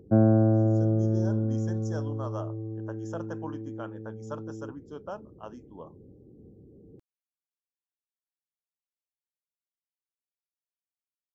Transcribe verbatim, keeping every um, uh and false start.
Zuzenbidean lizentziaduna da, eta gizarte politikan eta gizarte zerbitzuetan aditua.